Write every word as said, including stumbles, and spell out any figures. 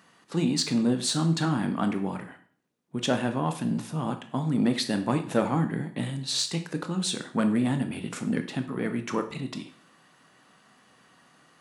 Fleas can live some time underwater, which I have often thought only makes them bite the harder and stick the closer when reanimated from their temporary torpidity.